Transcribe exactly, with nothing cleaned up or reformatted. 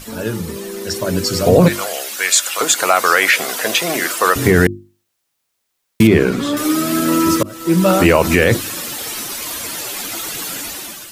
All in all, this close collaboration continued for a period of years. The object